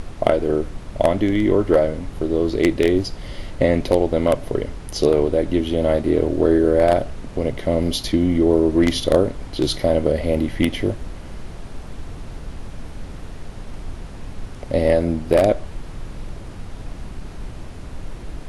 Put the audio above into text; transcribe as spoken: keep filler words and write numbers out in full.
either on duty or driving for those eight days and total them up for you. So that gives you an idea of where you're at when it comes to your restart. Just kind of a handy feature. And that